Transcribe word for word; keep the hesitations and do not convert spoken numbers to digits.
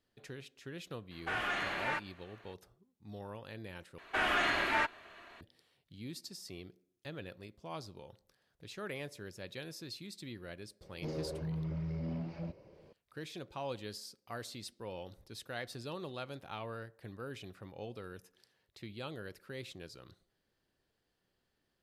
The traditional view of all evil, both moral and natural, used to seem eminently plausible. The short answer is that Genesis used to be read as plain history. Christian apologist R C Sproul describes his own eleventh hour conversion from old earth to young earth creationism.